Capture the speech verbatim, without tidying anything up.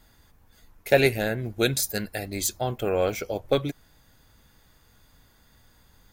Callahan, Winston and his entourage are publicly